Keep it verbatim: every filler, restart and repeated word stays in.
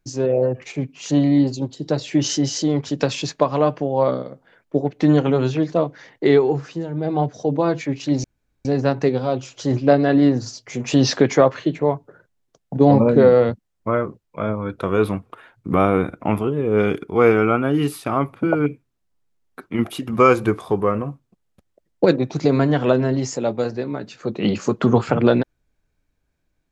Euh, Tu utilises une petite astuce ici, une petite astuce par là pour, euh, pour obtenir le résultat. Et au final, même en proba, tu utilises les intégrales, tu utilises l'analyse, tu utilises ce que tu as appris, tu vois. Donc, Ouais, euh, ouais, ouais, ouais, t'as raison. Bah, en vrai, euh, ouais, l'analyse, c'est un peu une petite base de proba, non? ouais, de toutes les manières, l'analyse, c'est la base des maths. Il faut, il faut toujours faire de l'analyse.